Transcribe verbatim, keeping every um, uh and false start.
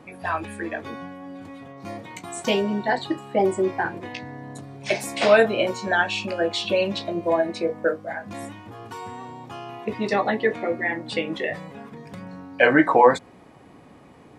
you found freedom. Staying in touch with friends and family. Explore the international exchange and volunteer programs. If you don't like your program, change it. Every course